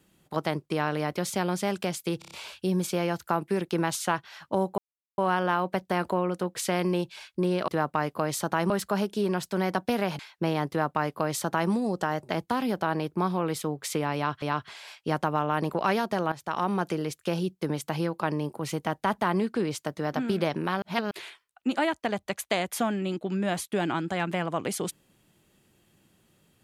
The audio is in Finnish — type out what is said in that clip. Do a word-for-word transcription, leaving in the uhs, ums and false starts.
potentiaalia. Että jos siellä on selkeästi ihmisiä, jotka on pyrkimässä O K L-opettajan koulutukseen, niin, niin työpaikoissa tai olisiko he kiinnostuneita perehtyä meidän työpaikoissa tai muuta, että, että tarjotaan niitä mahdollisuuksia ja, ja, ja tavallaan niin kuin ajatellaan sitä ammatillista kehittymistä hiukan niin kuin sitä tätä nykyistä työtä hmm. pidemmällä. Niin ajatteletteko te, että se on niin kuin myös työnantajan velvollisuus?